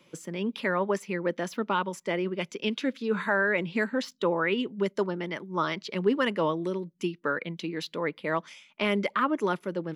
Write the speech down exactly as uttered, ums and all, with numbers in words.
listening, Carol was here with us for Bible study. We got to interview her and hear her story with the women at lunch. And we want to go a little deeper into your story, Carol. And I would love for the women